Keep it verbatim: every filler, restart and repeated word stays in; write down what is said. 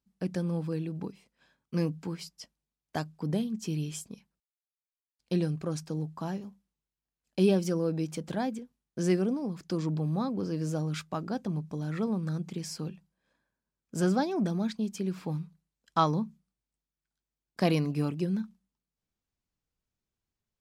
это новая любовь. Ну и пусть, так куда интереснее. Или он просто лукавил? Я взяла обе тетради, завернула в ту же бумагу, завязала шпагатом и положила на антресоль. Зазвонил домашний телефон. «Алло? Карина Георгиевна?»